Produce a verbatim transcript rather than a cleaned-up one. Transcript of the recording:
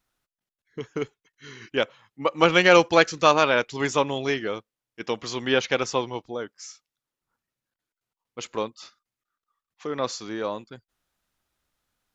Yeah. Ma- Mas nem era o Plex que não está a dar, era a televisão não liga. Então presumi, acho que era só do meu Plex. Mas pronto, foi o nosso dia ontem.